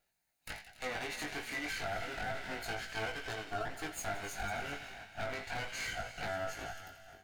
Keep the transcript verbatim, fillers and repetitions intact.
Er richtete viel Schaden an und zerstörte den Wohnsitz seines Herrn Armitage-Castle.